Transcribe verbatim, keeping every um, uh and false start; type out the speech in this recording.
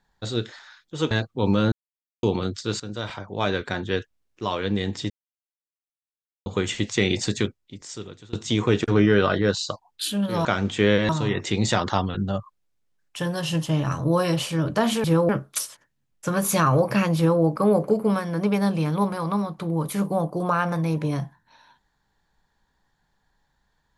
但是就是我们我们置身在海外的感觉，老人年纪回去见一次就一次了，就是机会就会越来越少，就有是的，感觉，所以也嗯，挺想他们的。真的是这样，我也是，但是觉得我怎么讲，我感觉我跟我姑姑们的那边的联络没有那么多，就是跟我姑妈们那边。